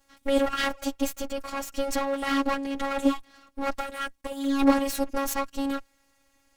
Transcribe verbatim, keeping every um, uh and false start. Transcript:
मेरो आर्थिक स्थिति खस्किन्छ होला भन्ने डरले म त रातैभरि सुत्न सकिनँ।